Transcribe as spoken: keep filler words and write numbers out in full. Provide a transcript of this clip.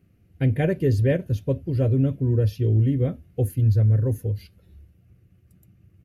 Encara que és verd es pot posar d'una coloració oliva o fins a marró fosc.